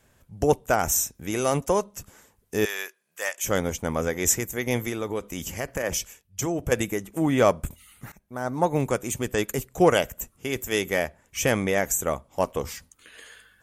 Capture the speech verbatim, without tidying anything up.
Bottas villantott, de sajnos nem az egész hétvégén villogott, így hetes, Joe pedig egy újabb, már magunkat ismételjük, egy korrekt hétvége, semmi extra, hatos.